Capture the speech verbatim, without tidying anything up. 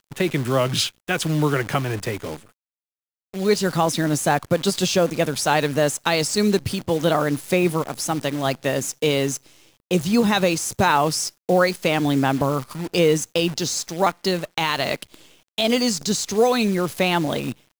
taking drugs, that's when we're going to come in and take over. We'll get to your calls here in a sec, but just to show the other side of this, I assume the people that are in favor of something like this is if you have a spouse or a family member who is a destructive addict and it is destroying your family,